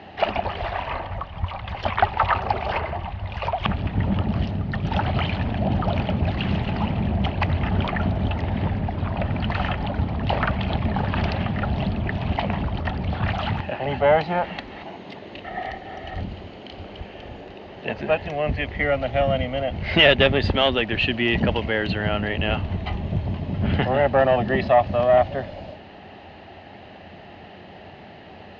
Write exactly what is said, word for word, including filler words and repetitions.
Any bears yet? I'm expecting one to appear on the hill any minute. Yeah, it definitely smells like there should be a couple bears around right now. We're going to burn all the grease off though after.